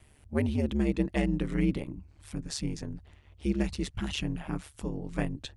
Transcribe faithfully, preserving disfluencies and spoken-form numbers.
When he had made an end of reading for the season, he let his passion have full vent,